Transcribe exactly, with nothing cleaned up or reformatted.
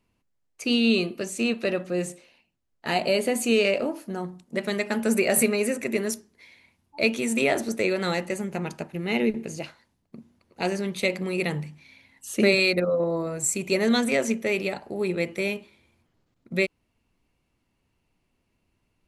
Sí, pues sí, pero pues a ese sí, eh, uf, no, depende cuántos días. Si me dices que tienes X días, pues te digo, no, vete a Santa Marta primero y pues ya, haces un check muy grande. Sí. Pero si tienes más días, sí te diría, uy, vete.